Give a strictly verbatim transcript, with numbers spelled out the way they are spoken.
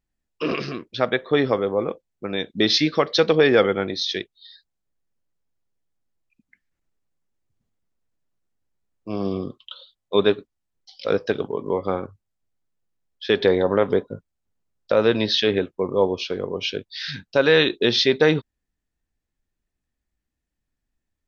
সাপেক্ষই হবে বলো? মানে বেশি খরচা তো হয়ে যাবে না নিশ্চয়ই? হুম। ওদের তাদের থেকে বলবো, হ্যাঁ। সেটাই আমরা বেকার, তাদের নিশ্চয়ই হেল্প করবে, অবশ্যই অবশ্যই। তাহলে সেটাই।